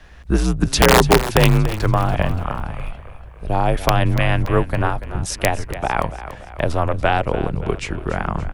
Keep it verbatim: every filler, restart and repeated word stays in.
This is the terrible thing to mine eye, that I find man broken up and scattered about, as on a battle and butchered round.